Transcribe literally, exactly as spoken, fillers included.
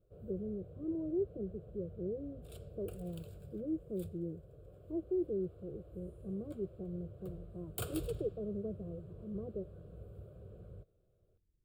domin ya kamo reshen bishiyar da ya yi sau ɗaya, ya yi sau biyu, har sai da ya sau uku, amma bai samu nasara ba. An ta ƙoƙarin gwadawa, amma da